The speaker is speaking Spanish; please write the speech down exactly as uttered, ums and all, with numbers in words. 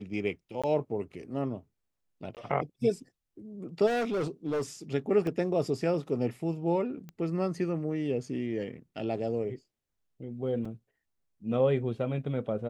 el director, porque no, no. no. Entonces, todos los, los recuerdos que tengo asociados con el fútbol, pues no han sido muy así eh, halagadores. Muy bueno. No, y justamente me pasa